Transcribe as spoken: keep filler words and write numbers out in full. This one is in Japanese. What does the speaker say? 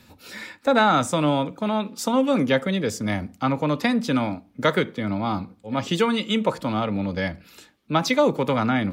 ただ、その、この、その分逆にですね、あの、この天地の学っていうのは、まあ、非常にインパクトのあるもので、間違うことがないの。